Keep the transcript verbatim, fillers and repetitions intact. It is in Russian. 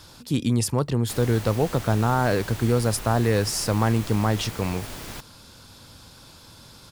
и не смотрим историю того, как она, как ее застали с маленьким мальчиком